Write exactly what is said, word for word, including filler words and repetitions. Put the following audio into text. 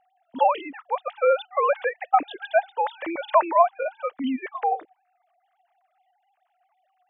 Lloyd was the first prolific and successful singer-songwriter of music hall.